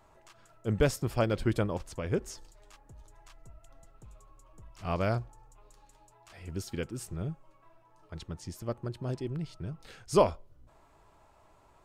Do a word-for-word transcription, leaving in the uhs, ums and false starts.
Im besten Fall natürlich dann auch zwei Hits. Aber, ihr wisst, wie das ist, ne? Manchmal ziehst du was, manchmal halt eben nicht, ne? So.